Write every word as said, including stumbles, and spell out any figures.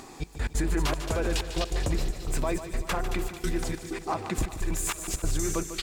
Sind wir mal bei der Sport, nicht zwei Tag gefühlt, jetzt wird abgefühlt ins Asyl,